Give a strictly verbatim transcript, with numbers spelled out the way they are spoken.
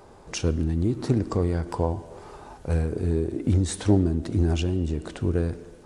Potrzebne nie tylko jako instrument i narzędzie, które